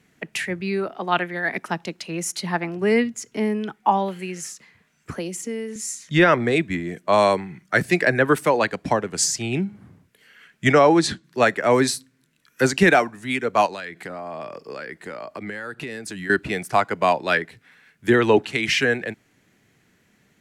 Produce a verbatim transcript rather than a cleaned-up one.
attribute a lot of your eclectic taste to having lived in all of these places? Yeah, maybe. Um, I think I never felt like a part of a scene. You know, I always, like, I always, as a kid, I would read about, like, uh, like uh, Americans or Europeans talk about, like, their location and